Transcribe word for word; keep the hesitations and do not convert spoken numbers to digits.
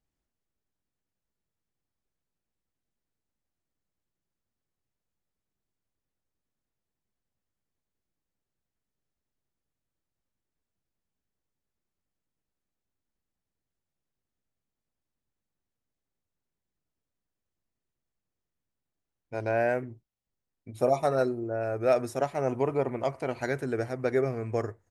سلام. بصراحة أنا ال... لا بصراحة أنا البرجر من أكتر الحاجات اللي بحب أجيبها من بره.